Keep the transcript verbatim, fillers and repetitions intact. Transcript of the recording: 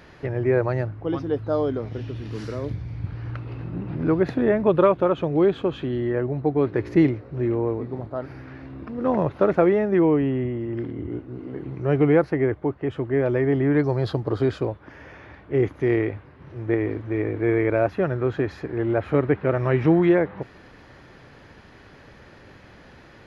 en el día de mañana. ¿Cuál es el estado de los restos encontrados? Lo que se ha encontrado hasta ahora son huesos y algún poco de textil. Digo, ¿y cómo están? No, hasta ahora está bien, digo, y no hay que olvidarse que después que eso queda al aire libre comienza un proceso este, de, de, de degradación. Entonces la suerte es que ahora no hay lluvia.